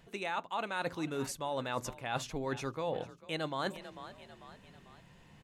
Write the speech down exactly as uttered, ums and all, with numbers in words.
The app automatically moves small amounts of cash towards your goal. In a month,